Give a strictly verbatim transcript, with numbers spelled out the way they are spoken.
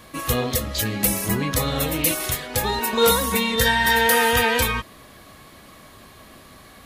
công trình vui mới vững bước đi lên.